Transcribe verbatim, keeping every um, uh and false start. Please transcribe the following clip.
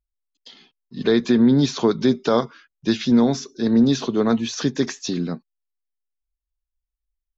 Il a été ministre d'État des Finances et ministre de l'Industrie textile.